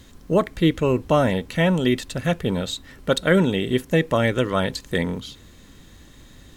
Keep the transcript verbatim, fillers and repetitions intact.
What people buy can lead to happiness, but only if they buy the right things.